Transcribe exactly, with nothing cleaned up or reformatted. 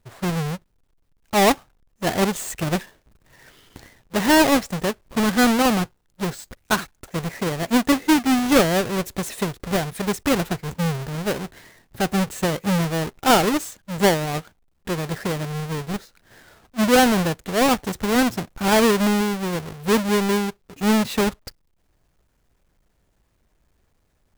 Ja, jag älskar det. Det här avsnittet kommer handla om att just att redigera. Inte hur du gör i ett specifikt program, för det spelar faktiskt mindre roll. För att inte säga ingen roll alls var du redigerar dina videos. Om du använder ett gratisprogram som iMovie, Videoleap, InShot,